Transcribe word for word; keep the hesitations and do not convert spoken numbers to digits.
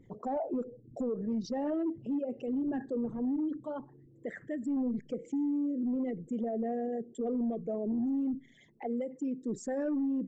حقائق الرجال هي كلمة عميقة تختزن الكثير من الدلالات والمضامين التي تساوي